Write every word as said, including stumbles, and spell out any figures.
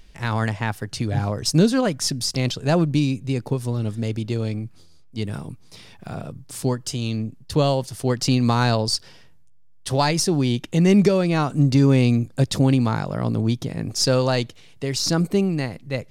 hour and a half or two hours. And those are like substantially, that would be the equivalent of maybe doing, you know, uh, fourteen, twelve to fourteen miles twice a week, and then going out and doing a twenty miler on the weekend. So like there's something that, that